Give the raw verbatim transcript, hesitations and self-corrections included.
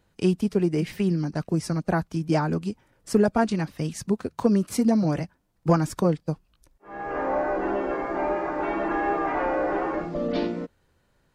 e i titoli dei film da cui sono tratti i dialoghi sulla pagina Facebook Comizi d'amore. Buon ascolto!